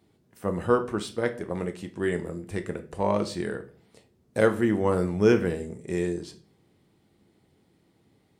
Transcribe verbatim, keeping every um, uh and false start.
from her perspective, I'm going to keep reading, but I'm taking a pause here. Everyone living is